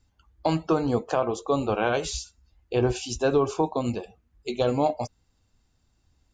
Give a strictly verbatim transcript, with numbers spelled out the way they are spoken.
Antonio Carlos Gonda Reis est le fils d'Adolfo Conde, également ancien.